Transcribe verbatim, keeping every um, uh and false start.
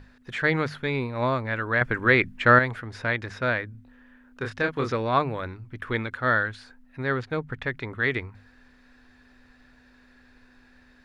The train was swinging along at a rapid rate, jarring from side to side. The step was a long one between the cars, and there was no protecting grating.